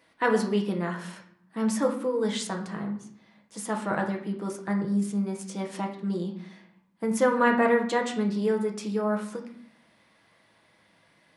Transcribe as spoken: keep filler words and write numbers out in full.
I was weak enough. I am so foolish sometimes to suffer other people's uneasiness to affect me, and so my better judgment yielded to your affliction.